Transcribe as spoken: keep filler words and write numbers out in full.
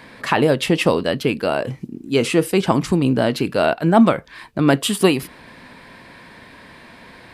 卡列尔切丘的这个也是非常出名的这个 A Number。那么之所以